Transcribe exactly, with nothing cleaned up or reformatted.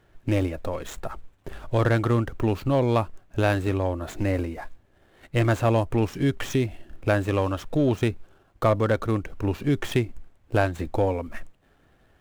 neljätoista. Orrengrund plus nolla, länsi-lounas neljä. Emäsalo plus yksi, länsi-lounas kuusi. Galbodegrund plus yksi, länsi kolme.